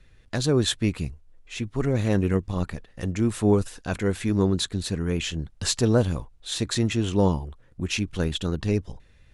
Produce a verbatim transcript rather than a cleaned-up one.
As I was speaking, she put her hand in her pocket and drew forth, after a few moments' consideration, a stiletto six inches long, which she placed on the table.